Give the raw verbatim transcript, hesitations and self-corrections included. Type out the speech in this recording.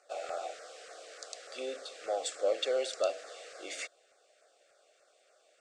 uh, good mouse pointers, but if